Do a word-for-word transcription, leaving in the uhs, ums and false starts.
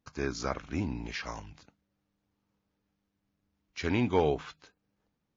تخت زرین نشاند. چنین گفت